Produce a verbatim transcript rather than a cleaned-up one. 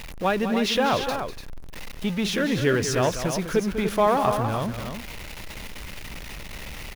Why didn't he shout? He'd be sure to hear himself because he couldn't be far off, no?